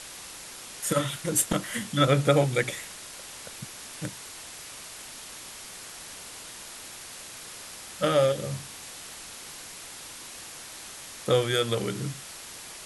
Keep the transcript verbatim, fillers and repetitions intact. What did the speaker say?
صح صح، انا قلتهم لك. اه. طب يلا قول.